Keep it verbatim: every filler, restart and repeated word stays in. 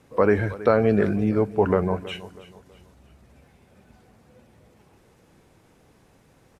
La pareja están en el nido por la noche.